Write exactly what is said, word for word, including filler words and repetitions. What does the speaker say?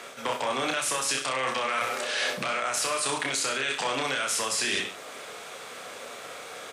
با قانون اساسی قرار دارد. بر اساس حکم صریح قانون اساسی